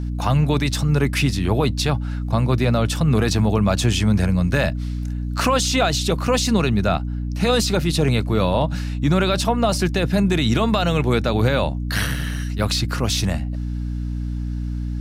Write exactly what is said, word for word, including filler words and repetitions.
광고 뒤 첫 노래 퀴즈 요거 있죠. 광고 뒤에 나올 첫 노래 제목을 맞춰주시면 되는 건데 크러쉬 아시죠? 크러쉬 노래입니다. 태연 씨가 피처링했고요. 이 노래가 처음 나왔을 때 팬들이 이런 반응을 보였다고 해요. 크, 역시 크러쉬네.